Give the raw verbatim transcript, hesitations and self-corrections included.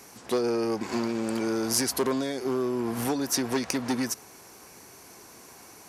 Зі сторони вулиці Вояків-Дивіцьких